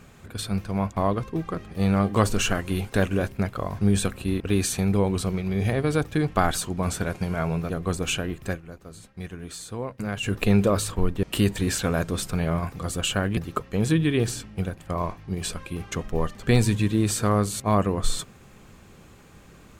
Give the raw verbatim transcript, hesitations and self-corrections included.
Köszöntöm a hallgatókat. Én a gazdasági területnek a műszaki részén dolgozom, mint műhelyvezető. Pár szóban szeretném elmondani, hogy a gazdasági terület az miről is szól. Elsőként az, hogy két részre lehet osztani a gazdasági. Egyik a pénzügyi rész, illetve a műszaki csoport. A pénzügyi rész az arról